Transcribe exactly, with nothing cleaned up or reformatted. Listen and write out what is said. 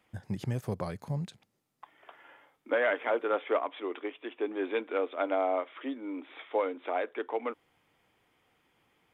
nicht mehr vorbeikommt? Naja, ich halte das für absolut richtig, denn wir sind aus einer friedensvollen Zeit gekommen.